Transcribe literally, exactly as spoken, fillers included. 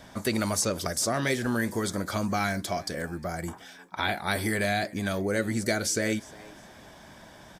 I'm thinking to myself, it's like, Sergeant Major of the Marine Corps is going to come by and talk to everybody. I, I hear that, you know, whatever he's got to say.